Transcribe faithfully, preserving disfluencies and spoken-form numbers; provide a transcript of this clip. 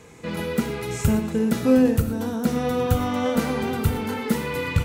Satu pernah